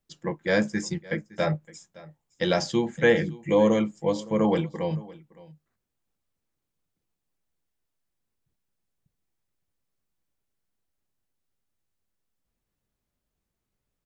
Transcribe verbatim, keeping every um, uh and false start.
propiedades desinfectantes: el azufre, el cloro, el fósforo o el bromo.